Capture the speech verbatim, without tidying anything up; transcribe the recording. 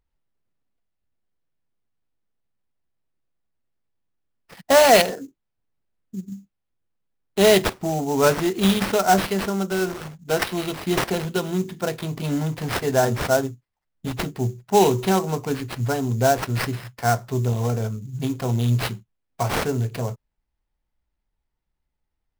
É, é, tipo, às vezes, e isso acho que essa é uma das, das filosofias que ajuda muito para quem tem muita ansiedade, sabe? De tipo, pô, tem alguma coisa que vai mudar se você ficar toda hora mentalmente passando aquela.